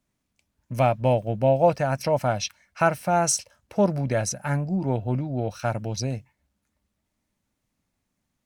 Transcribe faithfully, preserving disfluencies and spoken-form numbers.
و باغ و باغات اطرافش هر فصل پر بود از انگور و هلو و خربزه.